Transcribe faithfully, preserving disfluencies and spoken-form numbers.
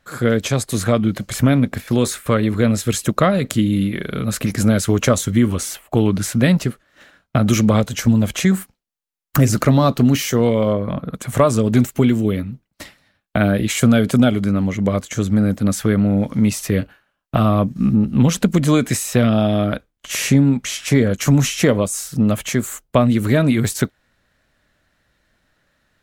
часто згадуєте письменника, філософа Євгена Сверстюка, який, наскільки знаю, свого часу вів вас в коло дисидентів, дуже багато чому навчив. І, зокрема, тому що ця фраза «один в полі воїн». І що навіть одна людина може багато чого змінити на своєму місці. Можете поділитися, чим ще, чому ще вас навчив пан Євген? І ось це